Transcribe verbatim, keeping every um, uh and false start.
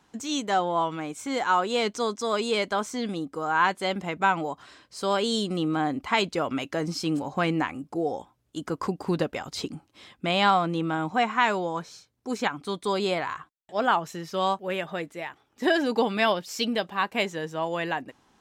记得我每次熬夜做作业都是米国阿珍陪伴我，所以你们太久没更新我会难过，一个哭哭的表情。没有，你们会害我不想做作业啦。我老实说我也会这样，就是如果没有新的 podcast 的时候我也懒得。